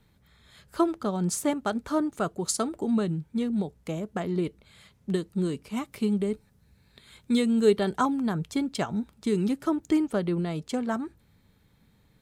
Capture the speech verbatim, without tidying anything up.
Không còn xem bản thân và cuộc sống của mình như một kẻ bại liệt được người khác khiêng đến. Nhưng người đàn ông nằm trên chõng dường như không tin vào điều này cho lắm.